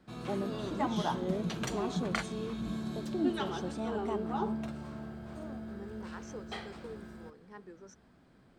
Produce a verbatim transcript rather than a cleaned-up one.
我们平时拿手机的动作，首先要干嘛呢？我们拿手机的动作，你看，比如说。